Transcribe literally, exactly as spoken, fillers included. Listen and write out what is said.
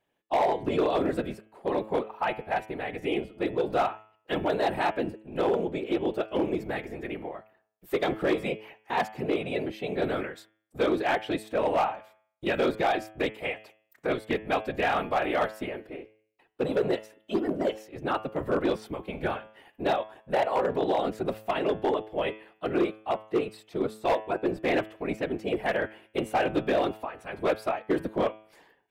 All legal owners of these quote-unquote high-capacity magazines, they will die. And when that happens, no one will be able to own these magazines anymore. You think I'm crazy? Ask Canadian machine gun owners. Those actually still alive. Yeah, those guys, they can't. Those get melted down by the R C M P. But even this, even this is not the proverbial smoking gun. No, that honor belongs to the final bullet point under the Updates to Assault Weapons Ban of twenty seventeen header inside of the bill on Feinstein's website. Here's the quote.